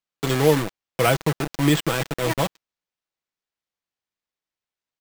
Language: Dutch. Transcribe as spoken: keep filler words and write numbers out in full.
een enorm vooruitgang van optimisme eigenlijk ook was.